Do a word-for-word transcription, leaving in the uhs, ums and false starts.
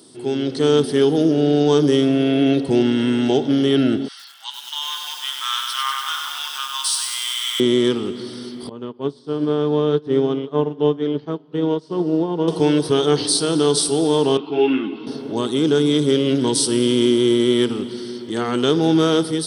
منكم كافر ومنكم مؤمن والله بما تعملون بصير خلق السماوات والأرض بالحق وصوركم فأحسن صوركم وإليه المصير يعلم ما في